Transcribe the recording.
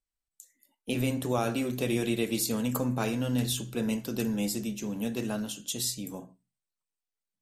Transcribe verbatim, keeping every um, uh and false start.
Eventuali ulteriori revisioni compaiono nel supplemento del mese di giugno dell'anno successivo.